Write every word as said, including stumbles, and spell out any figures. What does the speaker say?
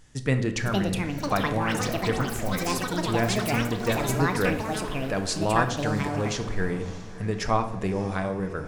has been determined, been determined by borings at different points to ascertain the depth of the drift that was lodged during the glacial period in the trough of the Ohio River.